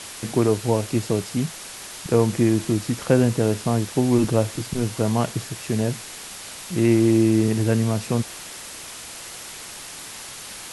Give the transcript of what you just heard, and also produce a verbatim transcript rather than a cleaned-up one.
God of War qui est sorti. Donc, euh, c'est aussi très intéressant. Je trouve le graphisme vraiment exceptionnel et les animations